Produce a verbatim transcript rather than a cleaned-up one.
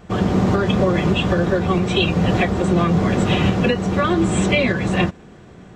Burnt orange for her home team, the Texas Longhorns. But it's drawn stares at